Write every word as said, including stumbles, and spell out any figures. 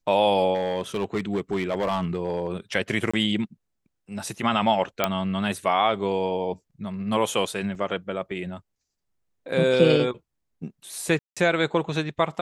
Ho solo quei due poi lavorando, cioè ti ritrovi una settimana morta, non, non hai svago, non, non lo so se ne varrebbe la pena. Ok. Eh, Se serve qualcosa di part